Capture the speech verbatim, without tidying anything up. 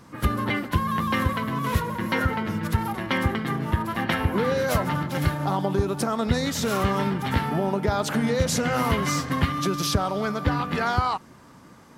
I'm a little town of nation, one of God's creations, just a shadow in the dark, yeah.